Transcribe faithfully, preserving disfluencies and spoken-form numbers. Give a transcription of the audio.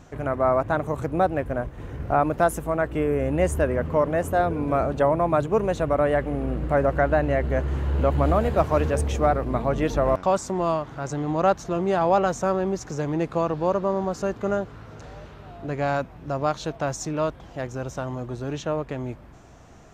میکنه و وطن خود خدمت میکنه. متاسفانه که نیست دیگه، کار نیست، جوانان مجبور میشه برای یک پیدا کردن یک لقمه نانی به خارج از کشور مهاجر شود. خواست ما از امارات اسلامی اول از همه میست که زمینه کار بار به ما مساعد کنه، دیگه در بخش تحصیلات یک ذره سرمایه گذاری شود که می